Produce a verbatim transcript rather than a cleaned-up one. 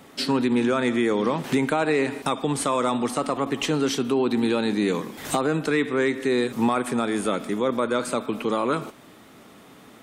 și unu de milioane de euro, din care acum s-au rambursat aproape cincizeci și două de milioane de euro. Avem trei proiecte mari finalizate. E vorba de axa culturală,